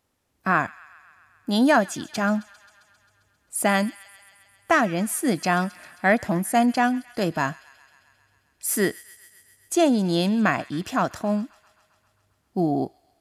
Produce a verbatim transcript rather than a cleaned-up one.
二、您要几张？三、大人四张，儿童三张，对吧？四、建议您买一票通。五、